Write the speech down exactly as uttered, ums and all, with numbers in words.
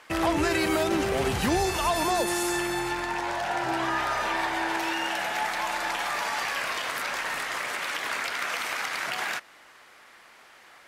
Anne Rimmen og Jon Almaas.